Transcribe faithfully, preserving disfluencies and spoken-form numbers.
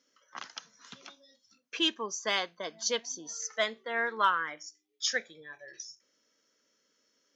People said that gypsies spent their lives tricking others.